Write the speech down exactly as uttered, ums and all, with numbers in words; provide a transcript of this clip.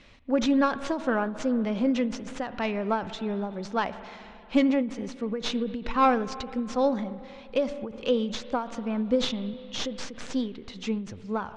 Would you not suffer on seeing the hindrances set by your love to your lover's life, hindrances for which you would be powerless to console him, if with age thoughts of ambition should succeed to dreams of love?